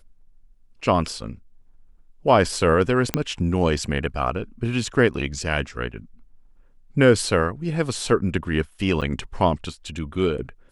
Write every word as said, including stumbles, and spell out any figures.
Johnson. Why, sir, there is much noise made about it, but it is greatly exaggerated. No, sir, we have a certain degree of feeling to prompt us to do good,